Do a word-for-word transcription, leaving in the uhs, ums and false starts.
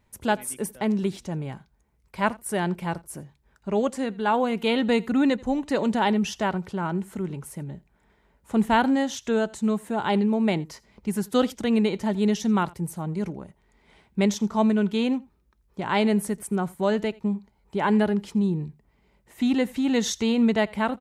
Platz ist ein Lichtermeer. Kerze an Kerze. Rote, blaue, gelbe, grüne Punkte unter einem sternklaren Frühlingshimmel. Von Ferne stört nur für einen Moment dieses durchdringende italienische Martinshorn die Ruhe. Menschen kommen und gehen, die einen sitzen auf Wolldecken, die anderen knien. Viele, viele stehen mit der Kerze